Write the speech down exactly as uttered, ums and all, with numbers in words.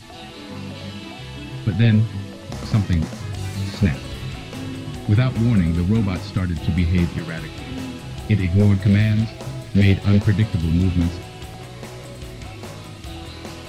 But then, something snapped. Without warning, the robot started to behave erratically. It ignored commands, made unpredictable movements,